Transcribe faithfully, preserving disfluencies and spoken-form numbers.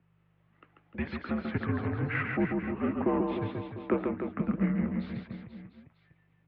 This consideration records